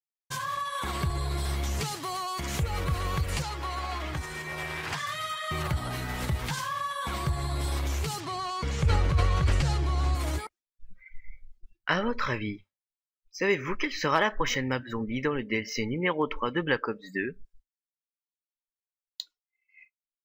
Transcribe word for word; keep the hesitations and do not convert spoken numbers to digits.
À votre avis, savez-vous quelle sera la prochaine map zombie dans le D L C numéro trois de Black Ops deux?